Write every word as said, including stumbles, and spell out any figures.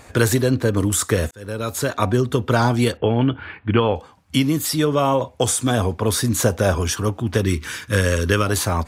prezidentem Ruské federace a byl to právě on, kdo inicioval osmého prosince téhož roku, tedy devadesát